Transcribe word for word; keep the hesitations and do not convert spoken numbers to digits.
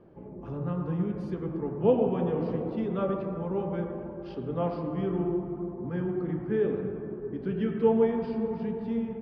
Але нам даються випробовування в житті, навіть хвороби, щоб нашу віру ми укріпили. І тоді в тому іншому житті